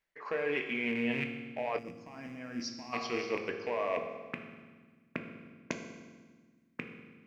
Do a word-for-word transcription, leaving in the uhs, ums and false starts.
Credit union are the primary sponsors of the club.